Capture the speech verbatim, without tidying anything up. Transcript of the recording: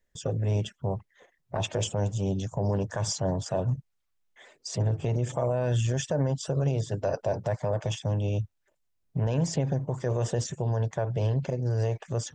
sobre, tipo, as questões de, de comunicação, sabe? Sendo que ele fala justamente sobre isso, da, da, daquela questão de nem sempre porque você se comunica bem quer dizer que você